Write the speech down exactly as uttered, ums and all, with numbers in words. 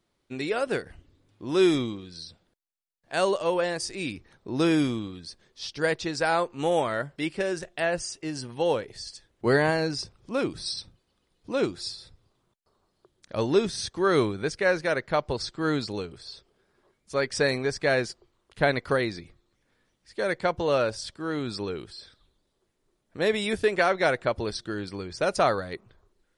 And the other, lose. L O S E, lose, stretches out more because S is voiced. Whereas loose, loose. A loose screw. This guy's got a couple screws loose. It's like saying this guy's kind of crazy. He's got a couple of screws loose. Maybe you think I've got a couple of screws loose. That's all right.